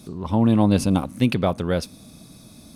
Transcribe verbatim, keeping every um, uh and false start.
hone in on this and not think about the rest